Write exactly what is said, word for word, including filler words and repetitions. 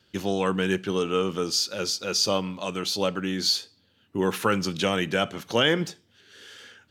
evil or manipulative as as as some other celebrities who are friends of Johnny Depp have claimed.